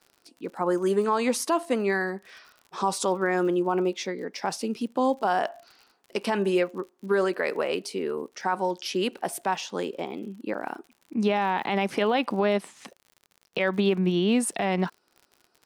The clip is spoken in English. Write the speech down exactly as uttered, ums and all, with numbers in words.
you're probably leaving all your stuff in your hostel room and you want to make sure you're trusting people, but it can be a r- really great way to travel cheap, especially in Europe. Yeah, and I feel like with Airbnbs and